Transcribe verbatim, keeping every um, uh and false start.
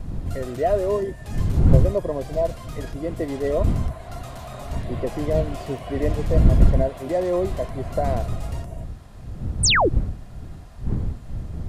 El día de hoy les vengo a promocionar el siguiente video y que sigan suscribiéndose a mi canal. El día de hoy aquí está